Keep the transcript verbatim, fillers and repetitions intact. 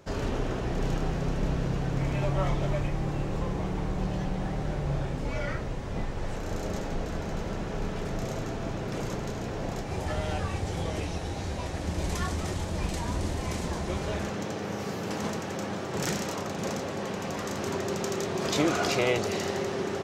Cute kid.